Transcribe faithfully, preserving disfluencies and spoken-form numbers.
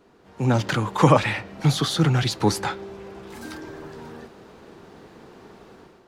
Un altro cuore. Non so solo una risposta.